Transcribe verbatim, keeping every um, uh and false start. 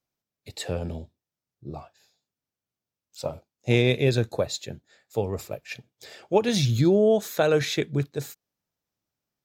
eternal life. So here is a question for reflection. What does your fellowship with the